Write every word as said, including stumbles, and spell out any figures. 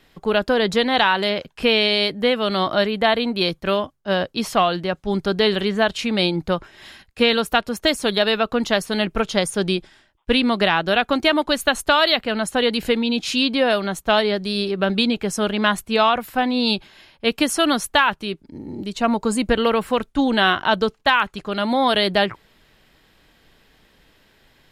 procuratore generale che devono ridare indietro eh, i soldi appunto del risarcimento che lo Stato stesso gli aveva concesso nel processo di primo grado. Raccontiamo questa storia, che è una storia di femminicidio, è una storia di bambini che sono rimasti orfani e che sono stati, diciamo così, per loro fortuna adottati con amore dal